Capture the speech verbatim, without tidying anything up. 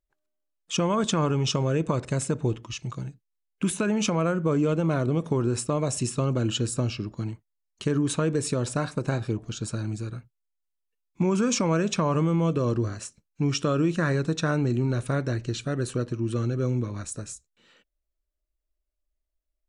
شما به چهارمین شماره پادکست پد گوش میکنید. دوست داریم این شماره رو با یاد مردم کردستان و سیستان و بلوچستان شروع کنیم که روزهای بسیار سخت و تلخی رو پشت سر میذارن. موضوع شماره چهارم ما دارو هست. نوشدارویی که حیات چند میلیون نفر در کشور به صورت روزانه به اون وابسته است.